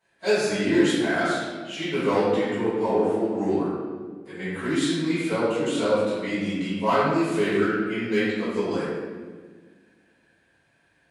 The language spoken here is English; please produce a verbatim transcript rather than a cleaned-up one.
As the years passed, she developed into a powerful ruler and increasingly felt herself to be the divinely favored inmate of the lake.